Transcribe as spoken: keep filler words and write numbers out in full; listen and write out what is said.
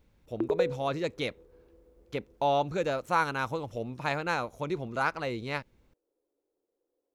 ผมก็ไม่พอที่จะเก็บเก็บออมเพื่อจะสร้างอนาคตของผมภายข้างหน้าคนที่ผมรักอะไรอย่างเงี้ย